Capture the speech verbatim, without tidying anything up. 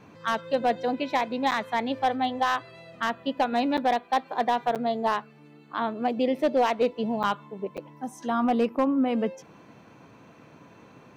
आपके बच्चों की शादी में आसानी फरमाएगा, आपकी कमाई में बरकत अदा फरमाएगा। मैं दिल से दुआ देती हूँ आपको बेटे। अस्सलाम वालेकुम। मैं बच्ची